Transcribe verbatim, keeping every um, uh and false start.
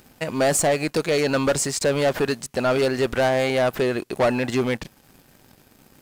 maths आएगी तो क्या ये नंबर सिस्टम या फिर जितना भी अलजेब्रा है या फिर कोऑर्डिनेट ज्योमेट्री